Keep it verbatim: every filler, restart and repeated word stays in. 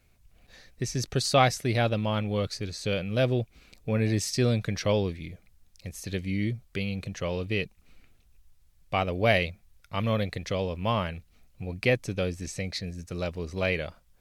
This is precisely how the mind works at a certain level when it is still in control of you, instead of you being in control of it. By the way, I'm not in control of mine, and we'll get to those distinctions at the levels later.